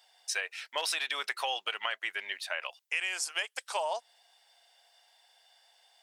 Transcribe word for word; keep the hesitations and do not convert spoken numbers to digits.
say. Mostly to do with the cold, but it might be the new title. It is Make the Call.